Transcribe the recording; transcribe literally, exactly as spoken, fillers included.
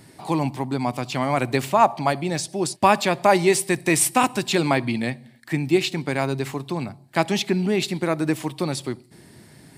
acolo în problema ta cea mai mare. De fapt, mai bine spus, pacea ta este testată cel mai bine când ești în perioadă de furtună. Că atunci când nu ești în perioadă de furtună, spui,